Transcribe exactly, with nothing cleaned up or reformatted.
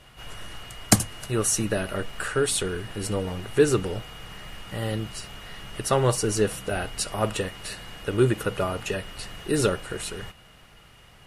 you'll see that our cursor is no longer visible, and it's almost as if that object, the movie clipped object, is our cursor.